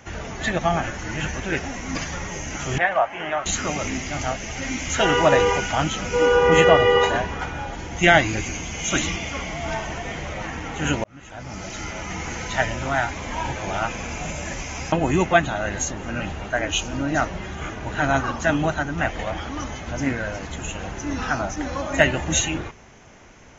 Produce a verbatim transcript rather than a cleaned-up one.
这个方法肯定是不对的。首先把病人要侧卧，让他侧着过来以后，防止呼吸道的堵塞。第二一个就是刺激，就是我们传统的这个掐人中啊、虎口啊。我又观察了四五分钟以后，大概十分钟的样子，我看他的在摸他的脉搏和那个就是看了再一个呼吸。